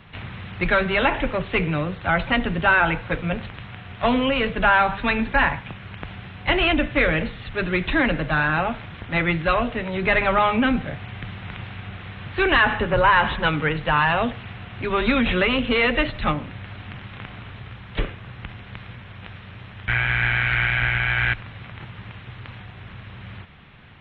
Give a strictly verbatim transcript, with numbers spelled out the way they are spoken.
because the electrical signals are sent to the dial equipment only as the dial swings back. Any interference with the return of the dial may result in you getting a wrong number. Soon after the last number is dialed, you will usually hear this tone.